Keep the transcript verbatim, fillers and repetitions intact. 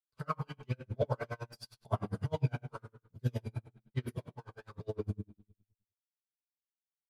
probably get more ads on your home network than if it were available